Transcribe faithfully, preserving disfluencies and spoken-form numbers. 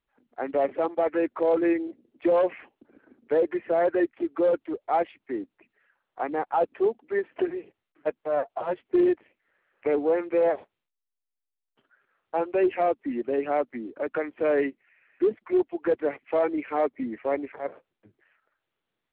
and there's somebody calling Geoff. They decided to go to Ashpit. And I, I took this trip at uh, Ashpit. They went there, and they happy, they happy. I can say this group will get a funny happy, funny happy.